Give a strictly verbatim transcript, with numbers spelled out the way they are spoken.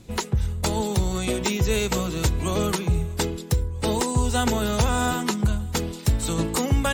Oh, you deserve all the glory. Oh, za moyo wanga. So kumba